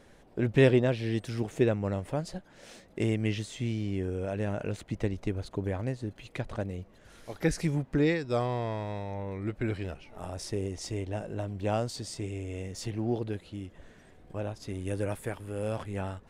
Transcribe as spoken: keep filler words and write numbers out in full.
Le pèlerinage, j'ai toujours fait dans mon enfance, et, mais je suis euh, allé à l'hospitalité basco-béarnaise depuis quatre années. Alors qu'est-ce qui vous plaît dans le pèlerinage? Ah, c'est l'ambiance, c'est Lourdes qui... Voilà, il y a de la ferveur, il y a,